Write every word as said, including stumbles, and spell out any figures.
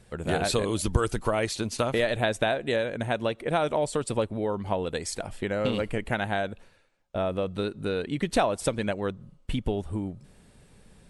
Or did that, yeah, so it was the birth of Christ and stuff? Yeah, it has that. Yeah, and it had like it had all sorts of like warm holiday stuff, you know? Mm. Like it kind of had uh, the, the, the... You could tell it's something that were people who